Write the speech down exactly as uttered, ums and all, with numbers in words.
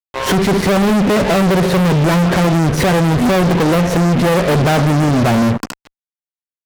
Successivamente Anderson e Blanca iniziarono un feud con l'ex Liger e Bobby Windham.